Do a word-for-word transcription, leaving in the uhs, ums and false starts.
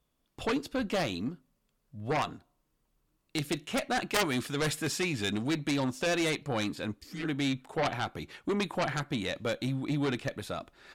Points per game, one. If it kept that going for the rest of the season, we'd be on thirty-eight points and probably be quite happy. We wouldn't be quite happy yet, but he he would have kept us up.